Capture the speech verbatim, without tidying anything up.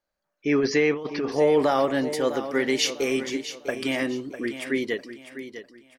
He was able to hold out until the British again retreated.